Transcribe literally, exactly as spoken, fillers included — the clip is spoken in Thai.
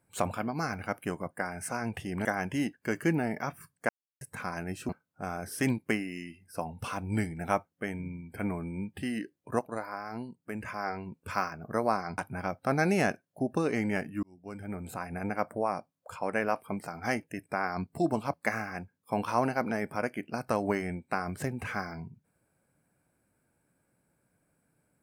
สำคัญมากๆนะครับเกี่ยวกับการสร้างทีมการที่เกิดขึ้นในอัฟกานิสถานในช่วงสิ้นปีสองพันหนึ่งนะครับเป็นถนนที่รกร้างเป็นทางผ่านระหว่างนะครับตอนนั้นเนี่ยคูเปอร์เองเนี่ยอยู่บนถนนสายนั้นนะครับเพราะว่าเขาได้รับคำสั่งให้ติดตามผู้บังคับการของเขานะครับในภารกิจลาดตระเวนตามเส้นทาง